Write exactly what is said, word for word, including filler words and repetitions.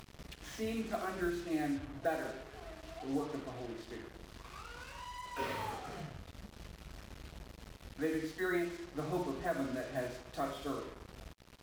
seem to understand better the work of the Holy Spirit. They've experienced the hope of heaven that has touched earth.